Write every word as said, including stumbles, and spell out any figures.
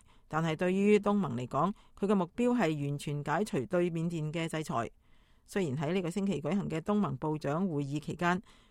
但係對於東盟嚟講，佢嘅目標係完全解除對緬甸嘅制裁。雖然喺呢個星期舉行嘅東盟部長會議期間，